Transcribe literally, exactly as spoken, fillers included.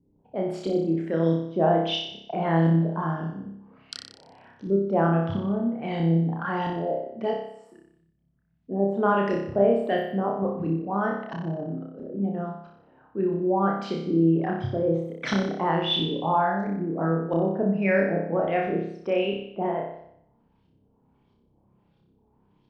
Instead, you feel judged and um, looked down upon, and uh, that's that's not a good place. That's not what we want. Um, you know, we want to be a place that come as you are. You are welcome here at whatever state that